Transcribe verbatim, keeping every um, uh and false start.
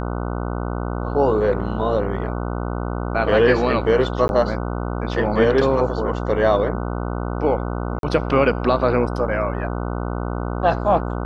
Joder, madre mía. La verdad que bueno, en peores pues, plazas, en su en momento, peores plazas pues, hemos toreado, ¿eh? Pues, muchas peores plazas hemos toreado ya.